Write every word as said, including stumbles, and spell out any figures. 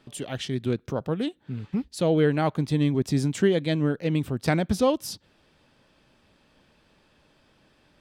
to actually do it properly. Mm-hmm. So we're now continuing with season three. Again, we're aiming for ten episodes.